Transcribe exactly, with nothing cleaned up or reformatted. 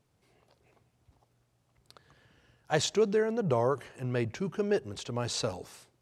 I stood there in the dark and made two commitments to myself.